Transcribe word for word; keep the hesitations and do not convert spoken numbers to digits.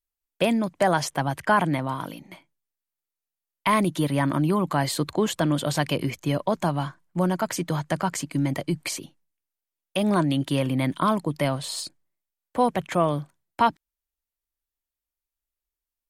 Pennut pelastavat karnevaalin. Äänikirjan on julkaissut kustannusosakeyhtiö Otava vuonna kaksituhattakaksikymmentäyksi. Englanninkielinen alkuteos Paw Patrol, Pup